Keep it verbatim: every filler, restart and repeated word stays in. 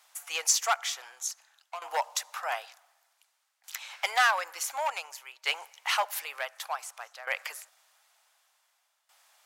the instructions on what to pray. And now in this morning's reading, helpfully read twice by Derek, because